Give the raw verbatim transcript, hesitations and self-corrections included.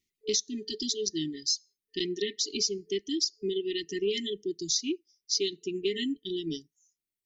És com totes les dones, que en dreps i cintetes malbaratarien el Potosí si el tingueren a la mà.